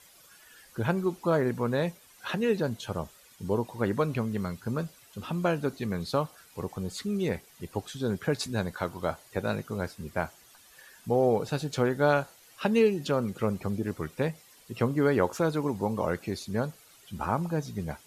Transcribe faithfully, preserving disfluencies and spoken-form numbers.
그 한국과 일본의 한일전처럼 모로코가 이번 경기만큼은 좀 한 발 더 뛰면서 모로코는 승리의 이 복수전을 펼친다는 각오가 대단할 것 같습니다. 뭐 사실 저희가 한일전 그런 경기를 볼 때 경기 외에 역사적으로 무언가 얽혀 있으면 좀 마음가짐이나